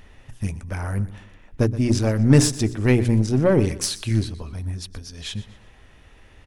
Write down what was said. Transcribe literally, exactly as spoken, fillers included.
I think, Baron, that these are mystic ravings very excusable in his position.